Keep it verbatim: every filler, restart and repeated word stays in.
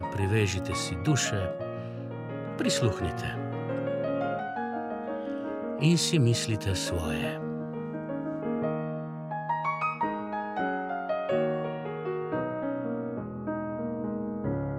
privežite si duše, prisluhnite in si mislite svoje.